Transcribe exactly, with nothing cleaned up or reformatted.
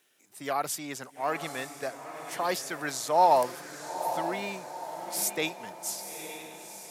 Theodicy is an argument that tries to resolve three statements.